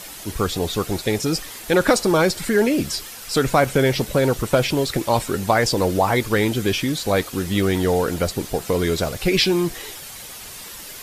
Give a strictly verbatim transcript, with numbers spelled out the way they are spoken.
and personal circumstances and are customized for your needs. Certified financial planner professionals can offer advice on a wide range of issues like reviewing your investment portfolio's allocation,